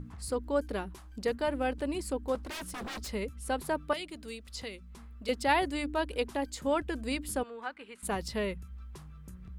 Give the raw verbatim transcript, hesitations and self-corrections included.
Socotra, जकर वर्तनी Socotra सेहो छै, सबसँ पैघ द्वीप छै, जे चारि द्वीपक एकटा छोट द्वीप समूहक हिस्सा छै।